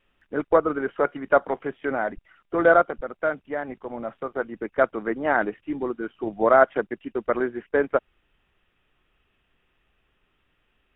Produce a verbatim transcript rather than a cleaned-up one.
nel quadro delle sue attività professionali, tollerata per tanti anni come una sorta di peccato veniale, simbolo del suo vorace appetito per l'esistenza